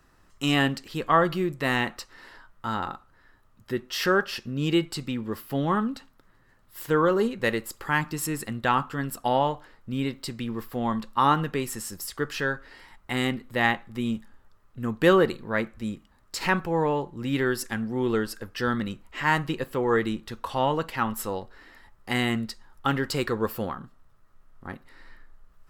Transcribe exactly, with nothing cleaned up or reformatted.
And he argued that uh, the church needed to be reformed thoroughly, that its practices and doctrines all needed to be reformed on the basis of Scripture, and that the nobility, right, the temporal leaders and rulers of Germany had the authority to call a council and undertake a reform, right?